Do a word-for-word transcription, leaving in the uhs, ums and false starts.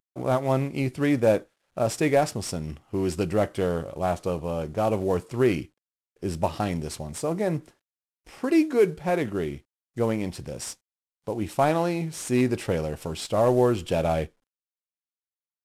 that one, E three, that uh, Stig Asmussen, who is the director last of uh, God of War three, is behind this one. So again, pretty good pedigree going into this. But we finally see the trailer for Star Wars Jedi